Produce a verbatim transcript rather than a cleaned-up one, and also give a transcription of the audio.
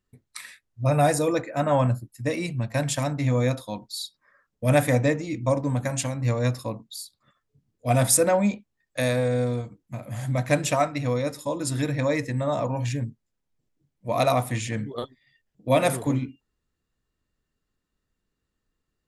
وانا عايز اقول لك، انا وانا في ابتدائي ما كانش عندي هوايات خالص، وانا في اعدادي برضو ما كانش عندي هوايات خالص، وانا في ثانوي آه ما ما كانش عندي هوايات خالص غير هواية ان انا اروح جيم والعب في حلو الجيم. أوي. وانا في حلو أوي. كل